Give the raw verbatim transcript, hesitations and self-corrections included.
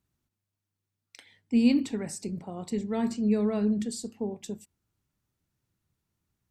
The interesting part is writing your own to support a